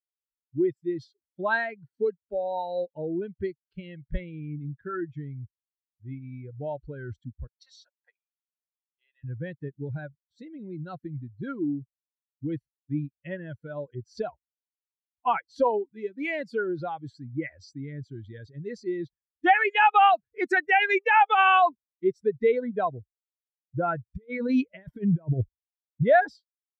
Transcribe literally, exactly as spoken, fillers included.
with this flag football Olympic campaign encouraging the ball players to participate in an event that will have seemingly nothing to do with the N F L itself. All right, so the, the answer is obviously yes. The answer is yes. And this is Daily Double! It's a Daily Double! It's the Daily Double. The Daily effing Double. Yes,